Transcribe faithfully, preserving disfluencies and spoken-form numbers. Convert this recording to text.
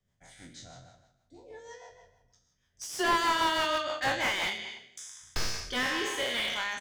Didn't you know that? So, okay. Gabby's sitting in class